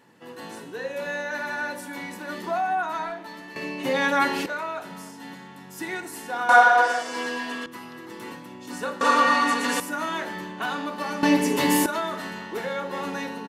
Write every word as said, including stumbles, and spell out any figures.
Let's raise the bar in our cups to the stars. She's up on the sun, I'm up on late to get some. We're up on late.